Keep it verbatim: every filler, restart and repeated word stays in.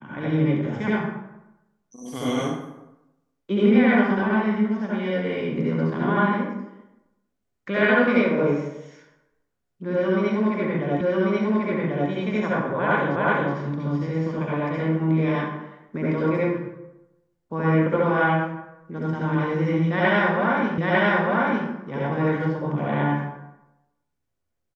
a la alimentación. Uh-huh. Y mira, los anuales, yo no sabía de, de los anuales. Claro que pues lo de lo mismo que me platiques, lo mismo que me platiques a probarlos, varios. Entonces, ojalá que algún día me toque poder probar los tamales de Nicaragua y Nicaragua y ya poderlos comparar